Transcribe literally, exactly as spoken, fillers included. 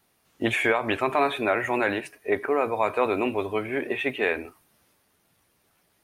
Il fut arbitre international, journaliste et collaborateur de nombreuses revues échiquéennes.